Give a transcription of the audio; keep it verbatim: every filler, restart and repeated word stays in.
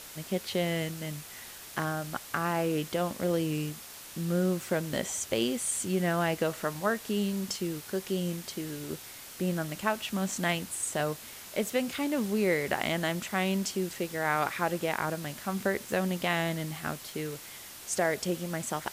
in the kitchen, and um, I don't really move from this space. You know, I go from working to cooking to being on the couch most nights, so it's been kind of weird, and I'm trying to figure out how to get out of my comfort zone again and how to start taking myself